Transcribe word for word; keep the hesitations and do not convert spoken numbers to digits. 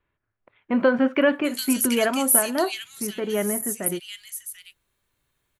Entonces creo que si tuviéramos alas, sí sería necesario.